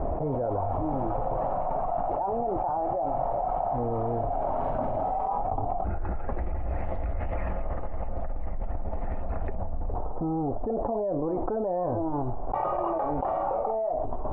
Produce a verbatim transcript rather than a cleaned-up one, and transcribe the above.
신기하네. 응. 양념 다 하잖아. 음. 음, 찜통에 물이 끄네. 응.